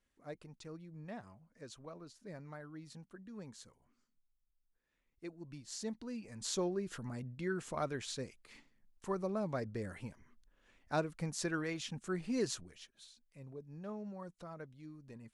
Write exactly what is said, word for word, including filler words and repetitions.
I can tell you now, as well as then, my reason for doing so. It will be simply and solely for my dear father's sake, for the love I bear him, out of consideration for his wishes, and with no more thought of you than if